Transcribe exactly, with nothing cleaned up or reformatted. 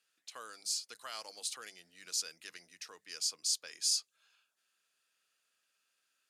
turns, the crowd almost turning in unison, giving Eutropia some space.